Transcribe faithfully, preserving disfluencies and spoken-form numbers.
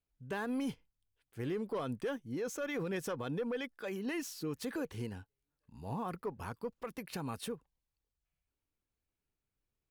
दामी! फिल्मको अन्त्य यसरी हुनेछ भन्ने मैले कहिल्यै सोचेको थिइनँ। म अर्को भागको प्रतीक्षामा छु।